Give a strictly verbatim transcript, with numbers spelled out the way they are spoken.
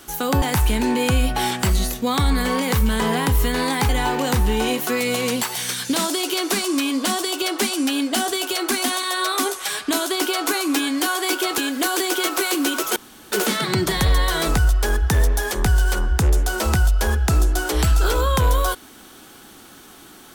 full as can be. I just wanna live my life and like I will be free. No, they can bring me, no, they can bring me, no, they can bring down. No, they can bring me, no, they can be, no, they can bring me down, down. Ooh.